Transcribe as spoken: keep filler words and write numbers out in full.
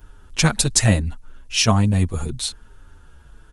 Chapter ten. Shy Neighborhoods.